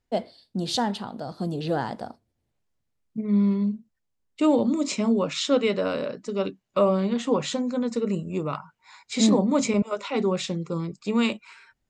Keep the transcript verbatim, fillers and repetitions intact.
你擅长的和你热爱的。嗯，就我目前我涉猎的这个，呃，应该是我深耕的这个领域吧。其实我嗯目前也没有太多深耕，因为